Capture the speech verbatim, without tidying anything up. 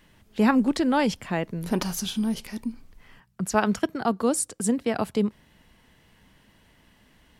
Wir haben gute Neuigkeiten. Fantastische Neuigkeiten. Und zwar am dritten August sind wir auf dem